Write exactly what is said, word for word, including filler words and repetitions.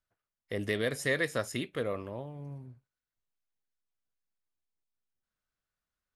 El deber ser es así, pero no.